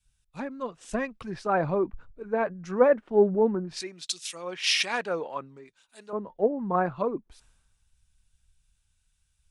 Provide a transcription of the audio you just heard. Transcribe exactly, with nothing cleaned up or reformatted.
I am not thankless, I hope, but that dreadful woman seems to throw a shadow on me and on all my hopes.